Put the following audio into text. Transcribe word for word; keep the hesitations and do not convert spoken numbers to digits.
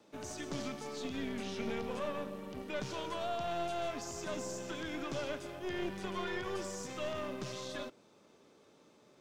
Ці безутішнемо, де колося стигле, і твої уста ще